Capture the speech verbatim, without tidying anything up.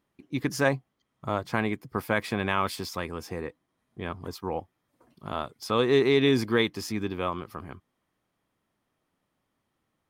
you could say, uh, trying to get the perfection. And now it's just like, let's hit it. You know, let's roll. Uh, so it, it is great to see the development from him.